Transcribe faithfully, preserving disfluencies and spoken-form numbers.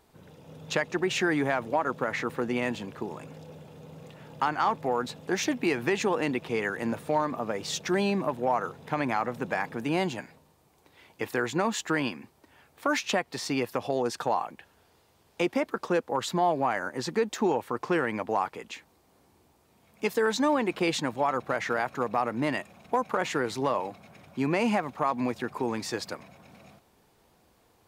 Check to be sure you have water pressure for the engine cooling. On outboards, there should be a visual indicator in the form of a stream of water coming out of the back of the engine. If there's no stream, first check to see if the hole is clogged. A paper clip or small wire is a good tool for clearing a blockage. If there is no indication of water pressure after about a minute, or pressure is low, you may have a problem with your cooling system.